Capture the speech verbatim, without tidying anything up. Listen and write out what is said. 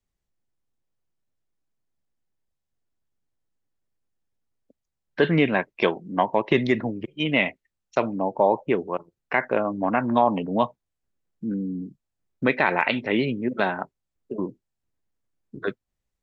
Tất nhiên là kiểu nó có thiên nhiên hùng vĩ này, xong nó có kiểu ờ, các ờ, món ăn ngon này đúng không. Ừm, mấy cả là anh thấy hình như là ừ,